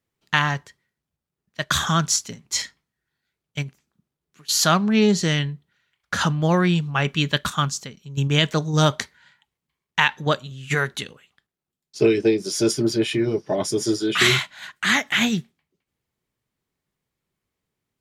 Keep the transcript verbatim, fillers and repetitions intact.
at the constant. And for some reason, Komori might be the constant, and you may have to look at what you're doing. So you think it's a systems issue, a processes issue? I, I,